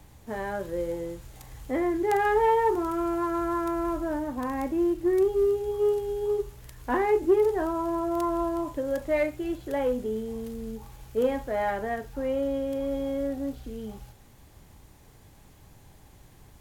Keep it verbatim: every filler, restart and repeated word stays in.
have it, and I am of a high degree. I'd give it all to a Turkish lady if out of prison she